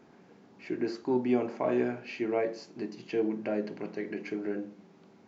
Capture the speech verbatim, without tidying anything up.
should the school be on fire she writes the teacher would die to protect the children